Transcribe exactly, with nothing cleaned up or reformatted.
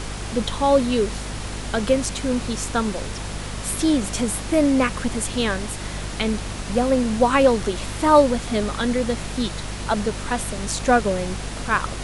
The tall youth, against whom he stumbled, seized his thin neck with his hands, and, yelling wildly, fell with him under the feet of the pressing, struggling crowd.